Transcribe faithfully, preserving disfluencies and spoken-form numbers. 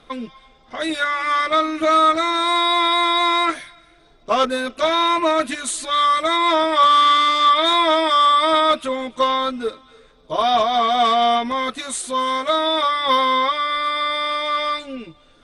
حي على الفلاح قد قامت الصلاة قد قامت الصلاة